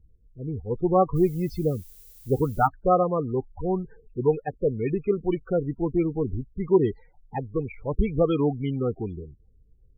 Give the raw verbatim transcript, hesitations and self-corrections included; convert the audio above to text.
আমি হতবাক হয়ে গিয়েছিলাম যখন ডাক্তার আমার লক্ষণ এবং একটা মেডিকেল পরীক্ষার রিপোর্টের উপর ভিত্তি করে একদম সঠিকভাবে রোগ নির্ণয় করলেন।